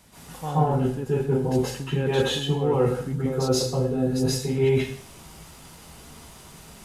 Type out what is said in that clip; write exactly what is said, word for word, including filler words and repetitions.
found it difficult to get to work because of the investigation.